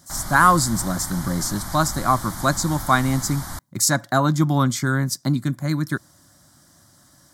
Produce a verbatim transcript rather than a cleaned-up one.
thousands less than braces. Plus, they offer flexible financing, accept eligible insurance, and you can pay with your